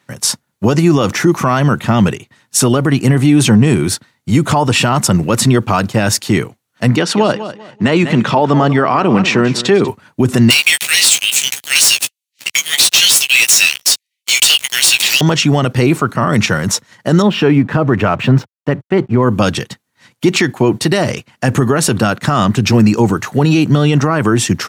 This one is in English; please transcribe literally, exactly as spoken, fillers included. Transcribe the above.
Whether you love true crime or comedy, celebrity interviews or news, you call the shots on what's in your podcast queue. And guess, guess what? what? Now you now can you call can them call on your auto, auto insurance, insurance too with the Name Your Price tool from Progressive. It works just the way it sounds. You tell Progressive how much you want to pay for car insurance, and they'll show you coverage options that fit your budget. Get your quote today at Progressive dot com to join the over twenty-eight million drivers who trust